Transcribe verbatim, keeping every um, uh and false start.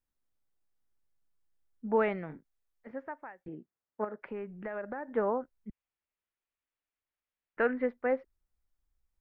Bueno, eso está fácil, porque la verdad yo, entonces pues